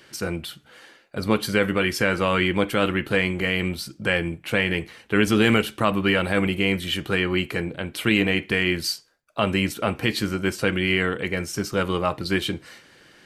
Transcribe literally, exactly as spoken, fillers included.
And as much as everybody says, oh, you'd much rather be playing games than training, there is a limit probably on how many games you should play a week, and, and three in eight days on these on pitches at this time of the year against this level of opposition.